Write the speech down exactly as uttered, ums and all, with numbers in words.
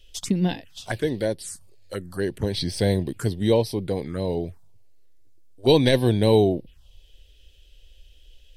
too much. I think that's a great point she's saying, because we also don't know. We'll never know